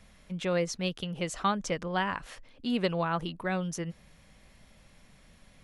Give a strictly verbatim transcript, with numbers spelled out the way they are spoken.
enjoys making his haunted laugh, even while he groans in